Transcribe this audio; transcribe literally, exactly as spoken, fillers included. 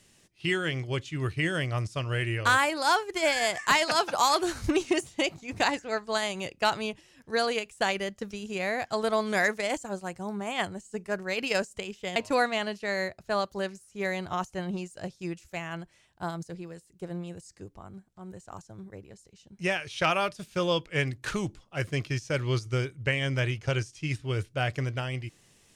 hearing what you were hearing on Sun Radio. I loved it. I loved all the music you guys were playing. It got me really excited to be here, a little nervous. I was like, oh man, this is a good radio station. My tour manager, Philip, lives here in Austin, and he's a huge fan. Um, so he was giving me the scoop on on this awesome radio station. Yeah, shout out to Philip and Coop, I think he said was the band that he cut his teeth with back in the nineties.